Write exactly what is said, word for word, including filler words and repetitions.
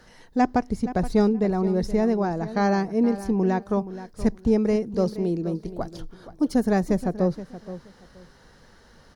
La participación de la Universidad de Guadalajara en el simulacro septiembre dos mil veinticuatro. Muchas gracias a todos.